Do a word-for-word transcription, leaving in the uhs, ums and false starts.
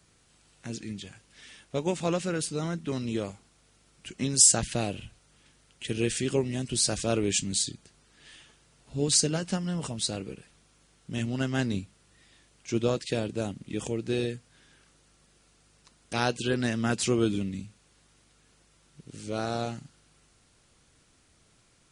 از این جهت. و گفت حالا فرستادم دنیا تو این سفر که رفیق رو میگن تو سفر بشناسید. حوصلت هم نمیخوام سر بره، مهمون منی، جدات کردم، یه خورده قدر نعمت رو بدونی و